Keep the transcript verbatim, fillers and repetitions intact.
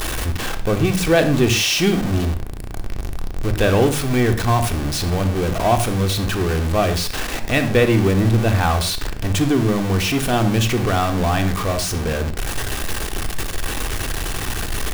Well, he threatened to shoot me with that old familiar confidence in one who had often listened to her advice. Aunt Betty went into the house and to the room where she found Mister Brown lying across the bed.